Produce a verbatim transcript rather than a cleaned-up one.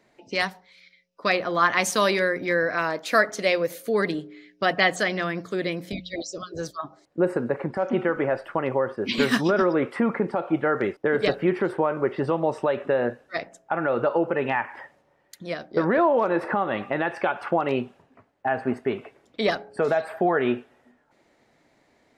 Yeah, quite a lot. I saw your your uh, chart today with forty, but that's, I know, including futures ones as well. Listen, the Kentucky Derby has twenty horses. There's literally two Kentucky Derbies. There's yep. the futures one, which is almost like the, Correct. I don't know, the opening act. Yeah. The yep. real one is coming, and that's got twenty as we speak. Yeah. So that's forty.